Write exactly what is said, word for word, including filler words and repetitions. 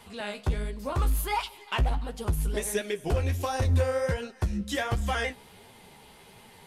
Like you're in Roma say, I got my just me say me bonafide girl, can't find